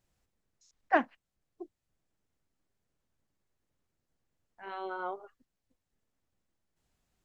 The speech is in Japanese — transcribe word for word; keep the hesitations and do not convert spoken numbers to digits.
か。ああ、